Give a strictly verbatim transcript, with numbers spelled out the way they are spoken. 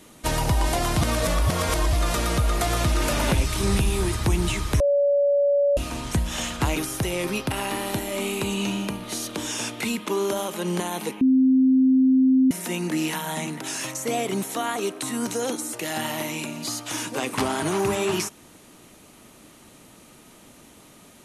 I can hear it when you breathe. I have starry eyes. People of another thing behind, setting fire to the skies like runaways.